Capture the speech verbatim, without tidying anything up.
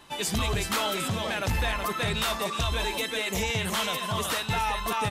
It's more they known. Matter of fact, what they love, better get that head hunter. It's that live with that